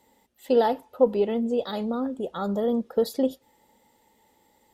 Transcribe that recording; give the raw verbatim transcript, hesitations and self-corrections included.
Vielleicht probieren Sie einmal die anderen Köstlichkeiten.